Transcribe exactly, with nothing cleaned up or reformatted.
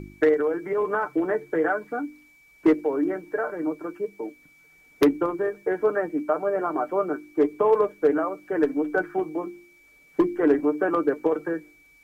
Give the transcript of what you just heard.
pero él vio una, una esperanza que podía entrar en otro equipo. Entonces eso necesitamos en el Amazonas, que todos los pelados que les gusta el fútbol, sí, que les gusten los deportes,